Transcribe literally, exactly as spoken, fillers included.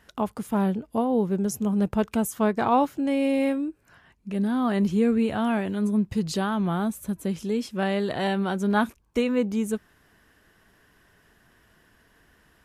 aufgefallen, oh, wir müssen noch eine Podcast-Folge aufnehmen. Genau, and here we are in unseren Pyjamas tatsächlich, weil, ähm, also nachdem wir diese